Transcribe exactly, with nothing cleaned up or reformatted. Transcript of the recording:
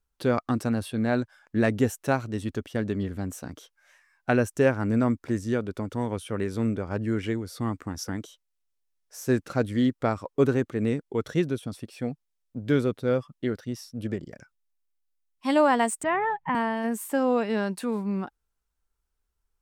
international, la guest star des Utopiales deux mille vingt-cinq. Alastair, un énorme plaisir de t'entendre sur les ondes de Radio G au cent un point cinq. C'est traduit par Audrey Plenay, autrice de science-fiction, deux auteurs et autrices du Bélial. Hello, Alastair. Uh, so uh, to